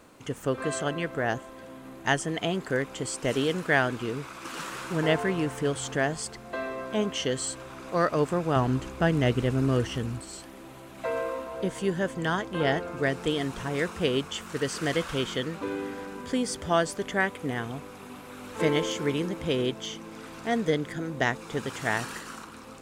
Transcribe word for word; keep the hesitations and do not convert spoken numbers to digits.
to focus on your breath as an anchor to steady and ground you whenever you feel stressed, anxious, or overwhelmed by negative emotions. If you have not yet read the entire page for this meditation, please pause the track now, finish reading the page, and then come back to the track.